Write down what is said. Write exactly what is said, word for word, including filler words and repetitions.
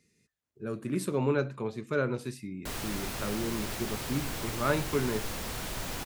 La utilizo como una, como si fuera, no sé si, si está bien decirlo así, es mindfulness.